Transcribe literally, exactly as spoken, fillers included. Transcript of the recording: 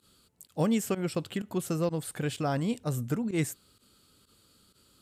oni są już od kilku sezonów skreślani, a z drugiej strony